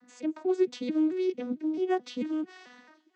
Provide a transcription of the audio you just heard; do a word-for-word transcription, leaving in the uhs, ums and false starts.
Im Positiven wie im Negativen.